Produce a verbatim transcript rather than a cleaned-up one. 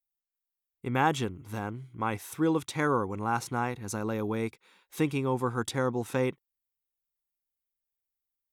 Imagine, then, my thrill of terror when last night, as I lay awake, thinking over her terrible fate,